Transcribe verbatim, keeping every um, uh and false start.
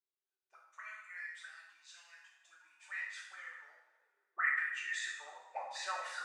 The programs are designed to be transferable, reproducible, and self-sustaining.